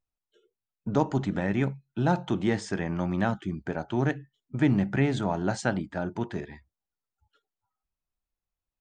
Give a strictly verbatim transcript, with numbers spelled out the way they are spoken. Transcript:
Dopo Tiberio, l'atto di essere nominato imperatore venne preso alla salita al potere.